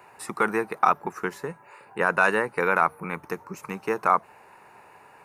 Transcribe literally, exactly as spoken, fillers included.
शुक्र दिया कि आपको फिर से याद आ जाए कि अगर आपने अभी तक कुछ नहीं किया तो आप